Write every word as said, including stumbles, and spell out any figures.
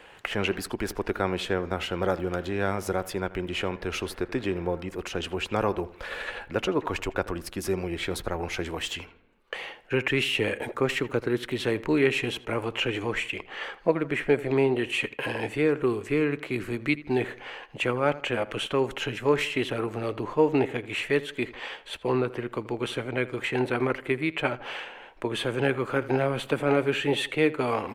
Księże biskupie, spotykamy się w naszym Radiu Nadzieja z racji na pięćdziesiąty szósty tydzień modlitw o trzeźwość narodu. Dlaczego Kościół katolicki zajmuje się sprawą trzeźwości? Rzeczywiście, Kościół katolicki zajmuje się sprawą trzeźwości. Moglibyśmy wymienić wielu wielkich, wybitnych działaczy, apostołów trzeźwości, zarówno duchownych, jak i świeckich. Wspomnę tylko błogosławionego księdza Markiewicza, błogosławionego kardynała Stefana Wyszyńskiego,